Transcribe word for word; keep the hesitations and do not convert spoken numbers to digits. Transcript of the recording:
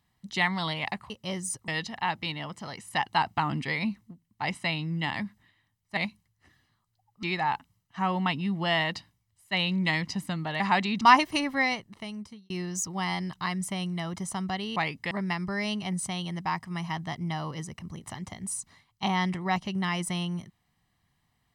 generally a queen is good at being able to like set that boundary by saying no. So do that. How might you word saying no to somebody? How do you do- My favorite thing to use when I'm saying no to somebody, quite good. Remembering and saying in the back of my head that no is a complete sentence and recognizing